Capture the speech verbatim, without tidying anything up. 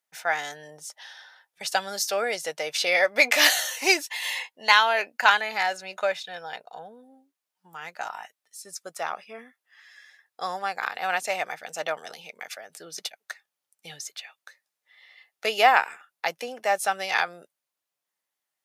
friends for some of the stories that they've shared, because now it kind of has me questioning, like, oh my God, this is what's out here. Oh my God. And when I say I hate my friends, I don't really hate my friends. It was a joke. It was a joke. But yeah, I think that's something I'm